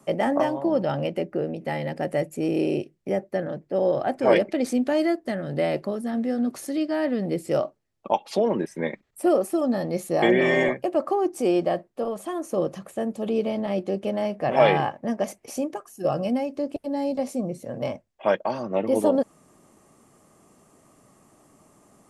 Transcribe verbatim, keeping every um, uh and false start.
だんだん高度をあ上げていくみたいな形だったのと、ああ、と、はい。やっぱり心配だったので、高山病の薬があるんですよ。あ、そうなんですね。そう、そうなんです。あの、ええ、やっぱ高知だと酸素をたくさん取り入れないといけないかはい。ら、なんかし心拍数を上げないといけないらしいんですよね。はい。ああ、なるで、ほど。その